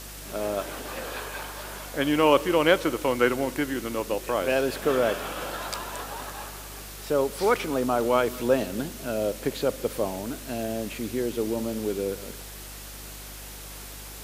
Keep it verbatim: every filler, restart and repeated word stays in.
Uh, and you know, if you don't answer the phone, they won't give you the Nobel Prize. That is correct. So fortunately, my wife, Lynn, uh, picks up the phone, and she hears a woman with a